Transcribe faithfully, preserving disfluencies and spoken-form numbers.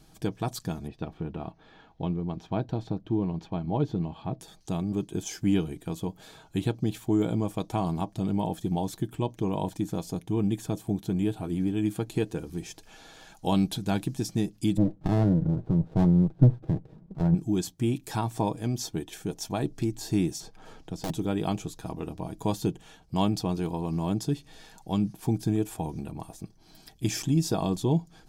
der Platz gar nicht dafür da. Und wenn man zwei Tastaturen und zwei Mäuse noch hat, dann wird es schwierig. Also ich habe mich früher immer vertan, habe dann immer auf die Maus gekloppt oder auf die Tastatur, nichts hat funktioniert, habe ich wieder die verkehrte erwischt. Und da gibt es eine Ideallösung von Systec, ein U S B K V M-Switch für zwei P Cs. Das sind sogar die Anschlusskabel dabei, kostet neunundzwanzig Euro neunzig und funktioniert folgendermaßen. Ich schließe also